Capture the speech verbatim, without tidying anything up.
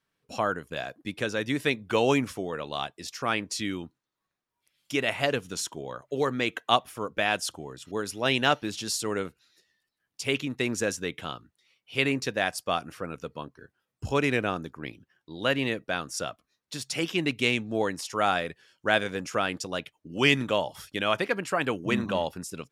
part of that, because I do think going for it a lot is trying to get ahead of the score or make up for bad scores, whereas laying up is just sort of taking things as they come, hitting to that spot in front of the bunker, putting it on the green, letting it bounce up, just taking the game more in stride rather than trying to like win golf. You know, I think I've been trying to win mm-hmm. golf instead of